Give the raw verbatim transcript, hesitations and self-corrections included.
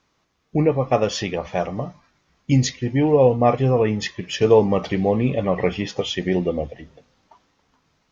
Una vegada siga ferma, inscriviu-la al marge de la inscripció del matrimoni en el Registre Civil de Madrid.